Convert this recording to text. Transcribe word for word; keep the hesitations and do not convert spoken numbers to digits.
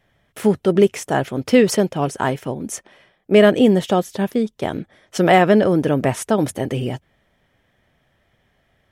Fotoblixtar från tusentals iPhones, medan innerstadstrafiken, som även under de bästa omständigheter